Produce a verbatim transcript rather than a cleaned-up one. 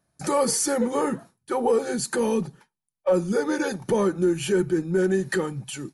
thus similar to what is called a limited partnership in many countries.